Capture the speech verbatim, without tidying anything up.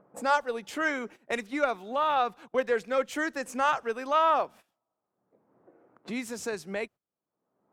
it's not really true. And if you have love where there's no truth, it's not really love. Jesus says, make